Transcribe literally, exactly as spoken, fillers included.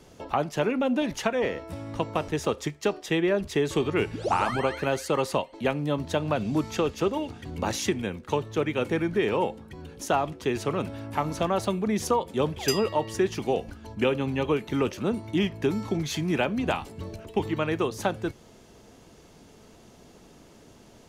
반찬을 만들 차례. 텃밭에서 직접 재배한 채소들을 아무렇게나 썰어서 양념장만 묻혀줘도 맛있는 겉절이가 되는데요. 쌈 채소는 항산화 성분이 있어 염증을 없애주고 면역력을 길러주는 일 등 공신이랍니다. 보기만 해도 산뜻